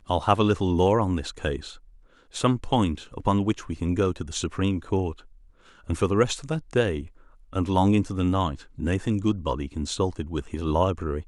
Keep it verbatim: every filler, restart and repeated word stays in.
I'll have a little law on this case, some point upon which we can go to the Supreme Court. And for the rest of that day, and long into the night, Nathan Goodbody consulted with his library